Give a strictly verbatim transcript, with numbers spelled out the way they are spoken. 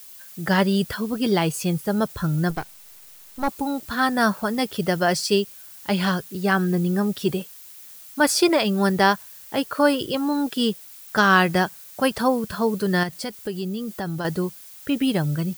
ꯒꯥꯔꯤ ꯊꯧꯕꯒꯤ ꯂꯥꯏꯁꯦꯟꯁ ꯑꯃ ꯐꯪꯅꯕ ꯃꯄꯨꯡ ꯐꯥꯅ ꯍꯣꯠꯅꯈꯤꯗꯕ ꯑꯁꯤ ꯑꯩꯍꯥꯛ ꯌꯥꯝꯅ ꯅꯤꯉꯝꯈꯤꯗꯦ꯫ ꯃꯁꯤꯅ ꯑꯩꯉꯣꯟꯗ ꯑꯩꯈꯣꯏ ꯏꯃꯨꯡꯒꯤ ꯀꯥꯔꯗ ꯀꯣꯏꯊꯧ ꯊꯧꯗꯨꯅ ꯆꯠꯄꯒꯤ ꯅꯤꯡꯇꯝꯕ ꯑꯗꯨ ꯄꯤꯕꯤꯔꯝꯒꯅꯤ꯫